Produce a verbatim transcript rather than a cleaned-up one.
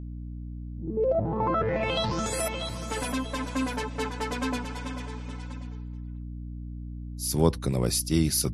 Сводка новостей с